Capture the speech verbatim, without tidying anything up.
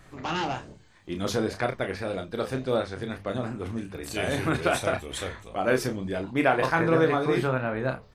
Para nada. Y no se descarta que sea delantero centro de la selección española en dos mil treinta. Sí, ¿eh? sí, exacto, exacto. Para ese mundial. Mira, Alejandro de Madrid. De Navidad.